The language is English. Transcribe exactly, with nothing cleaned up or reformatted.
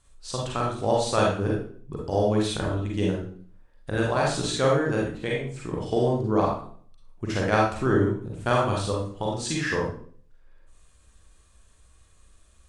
sometimes lost sight of it, but always found it again, and at last discovered that it came through a hole in the rock, which I got through and found myself upon the seashore.